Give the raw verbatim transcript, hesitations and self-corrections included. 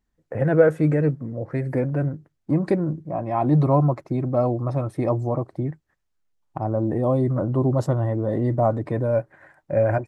هنا بقى في جانب مخيف جدا، يمكن يعني عليه دراما كتير بقى، ومثلا في افواره كتير على الاي اي. دوره مثلا هيبقى ايه بعد كده؟ آه، هل